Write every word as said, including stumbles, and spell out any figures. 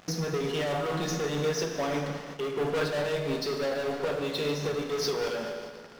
इसमें देखिए आप लोग किस तरीके से पॉइंट एक ऊपर जा रहा है, नीचे जा रहा है, ऊपर नीचे इस तरीके से हो रहा है।